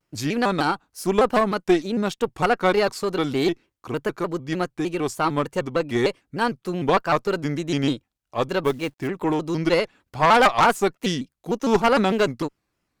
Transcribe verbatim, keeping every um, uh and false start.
ಜೀವ್ನನ ಸುಲಭ ಮತ್ತೆ ಇನ್ನಷ್ಟು ಫಲಕಾರಿಯಾಗ್ಸೋದ್ರಲ್ಲಿ ಕೃತಕ ಬುದ್ಧಿಮತ್ತೆಗಿರೋ ಸಾಮರ್ಥ್ಯದ್ ಬಗ್ಗೆ ನಾನ್ ತುಂಬಾ ಕಾತುರದಿಂದಿದೀನಿ. ಅದ್ರ ಬಗ್ಗೆ ತಿಳ್ಕೊಳೋದು ಅಂದ್ರೆ ಭಾಳ ಆಸಕ್ತಿ, ಕುತೂಹಲ ನಂಗಂತೂ.